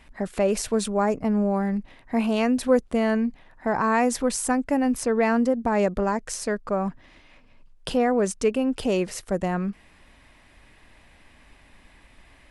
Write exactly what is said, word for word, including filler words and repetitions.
Her face was white and worn, her hands were thin, her eyes were sunken and surrounded by a black circle. Care was digging caves for them.